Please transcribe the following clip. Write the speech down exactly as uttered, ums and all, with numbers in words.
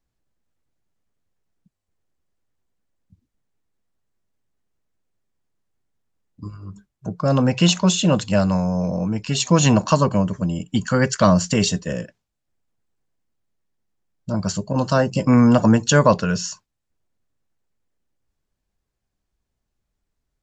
うん、僕あの、メキシコシティの時あの、メキシコ人の家族のとこにいっかげつかんステイしてて、なんかそこの体験、うん、なんかめっちゃ良かったです。